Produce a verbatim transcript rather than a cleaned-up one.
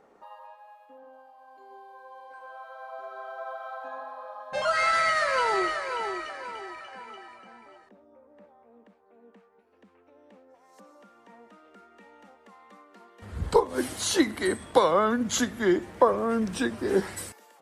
Punchige, punchige, punchige.